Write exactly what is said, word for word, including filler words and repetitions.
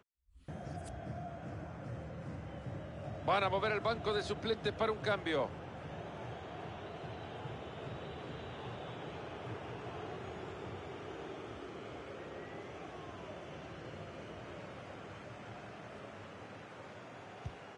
Van a mover el banco de suplentes para un cambio.